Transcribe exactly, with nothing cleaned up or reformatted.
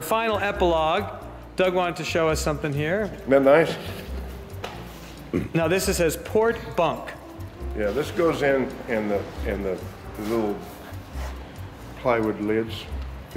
Final epilogue. Doug wanted to show us something here. Isn't that nice? Now this is says port bunk. Yeah, this goes in in the in the, the little plywood lids.